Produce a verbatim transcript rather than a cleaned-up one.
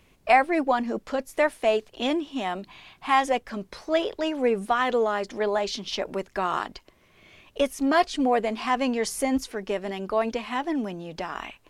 Everyone who puts their faith in Him has a completely revitalized relationship with God. It's much more than having your sins forgiven and going to heaven when you die.